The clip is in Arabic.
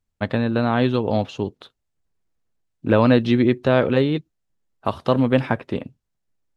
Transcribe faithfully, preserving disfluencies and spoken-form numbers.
المكان اللي انا عايزه ابقى مبسوط. لو انا الجي بي اي بتاعي قليل هختار ما بين حاجتين.